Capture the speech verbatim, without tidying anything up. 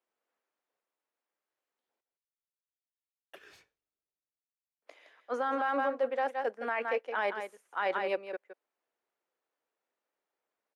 O zaman ben burada biraz kadın erkek ayrımı yapıyorum.